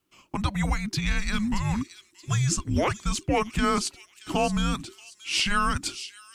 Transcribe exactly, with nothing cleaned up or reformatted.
on W A T A in Boone. Please like this podcast, comment, share it,